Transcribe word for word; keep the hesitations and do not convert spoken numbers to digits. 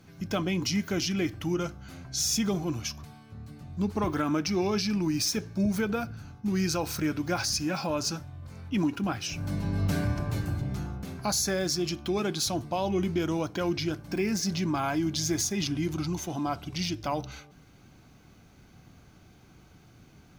e também dicas de leitura. Sigam conosco. No programa de hoje, Luiz Sepúlveda, Luiz Alfredo Garcia Rosa e muito mais. A SESI Editora de São Paulo liberou até o dia treze de maio dezesseis livros no formato digital